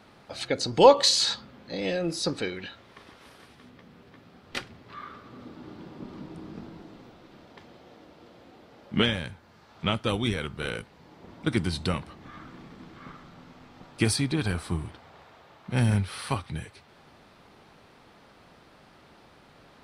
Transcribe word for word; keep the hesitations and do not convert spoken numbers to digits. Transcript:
I've got some books and some food. Man, and I thought we had it bad. Look at this dump. Guess he did have food. Man, fuck Nick.